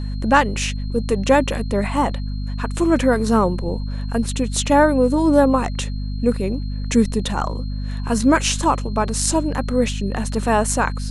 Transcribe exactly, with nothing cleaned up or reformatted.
The bench, with the judge at their head, had followed her example, and stood staring with all their might, looking, truth to tell, as much startled by the sudden apparition as the fair sex.